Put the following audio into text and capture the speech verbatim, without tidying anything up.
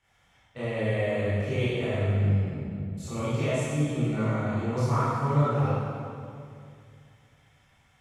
ehm, che, ehm, sono richiesti in in uno smartphone dal